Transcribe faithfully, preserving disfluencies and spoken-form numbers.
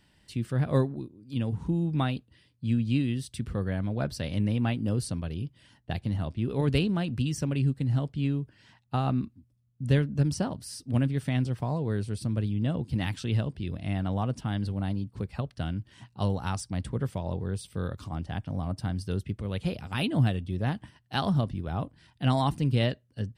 to for or you know who might you use to program a website, and they might know somebody that can help you, or they might be somebody who can help you um, they're themselves. One of your fans or followers or somebody you know can actually help you. And a lot of times when I need quick help done, I'll ask my Twitter followers for a contact. And a lot of times those people are like, hey, I know how to do that. I'll help you out. And I'll often get a